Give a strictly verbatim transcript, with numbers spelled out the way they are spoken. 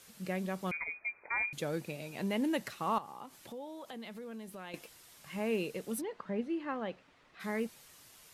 ganged up on joking. And then in the car, Paul and everyone is like, hey, it wasn't it crazy how like Harry